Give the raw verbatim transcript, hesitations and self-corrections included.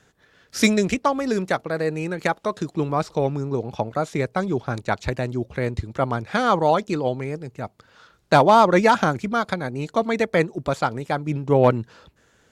สิ่งหนึ่งที่ต้องไม่ลืมจากประเด็นนี้นะครับก็คือกรุงมอสโกเมืองหลวงของรัสเซียตั้งอยู่ห่างจากชายแดนยูเครนถึงประมาณห้าร้อยกิโลเมตรนะครับแต่ว่าระยะห่างที่มากขนาดนี้ก็ไม่ได้เป็นอุปสรรคในการบินโดรน